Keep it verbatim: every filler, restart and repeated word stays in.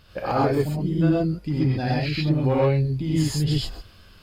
Alle von Ihnen, die hineinstimmen wollen, dies nicht